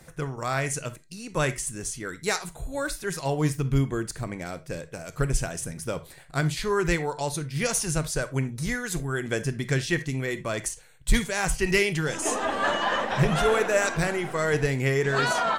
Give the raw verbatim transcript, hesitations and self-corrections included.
The rise of e-bikes this year. Yeah, of course, there's always the boo-birds coming out to uh, criticize things, though. I'm sure they were also just as upset when gears were invented because shifting made bikes too fast and dangerous. Enjoy that penny farthing, haters.